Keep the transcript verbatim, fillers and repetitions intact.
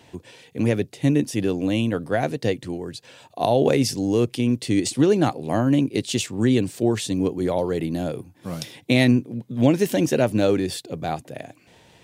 And we have a tendency to lean or gravitate towards always looking to, it's really not learning, it's just reinforcing what we already know. Right. And one of the things that I've noticed about that